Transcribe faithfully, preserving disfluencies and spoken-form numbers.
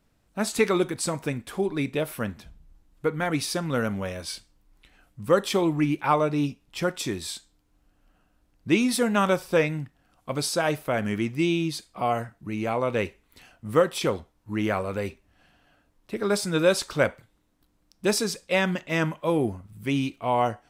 Let's take a look at something totally different, but maybe similar in ways. Virtual reality churches. These are not a thing of a sci-fi movie. These are reality. Virtual reality. Take a listen to this clip. This is M M O V R